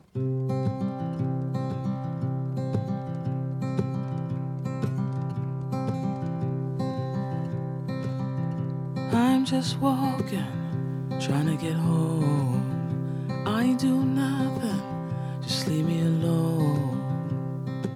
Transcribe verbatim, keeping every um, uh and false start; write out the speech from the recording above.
I'm just walking, trying to get home. I ain't do nothing, just leave me alone.